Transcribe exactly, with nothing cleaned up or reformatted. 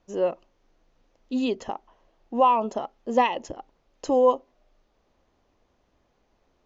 eat, want, that, to